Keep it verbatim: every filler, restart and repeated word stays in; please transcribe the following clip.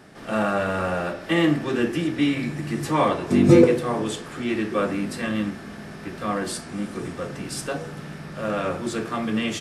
Uh, and with a D B guitar. The D B guitar was created by the Italian guitarist Nico Di Battista, uh, who's a combination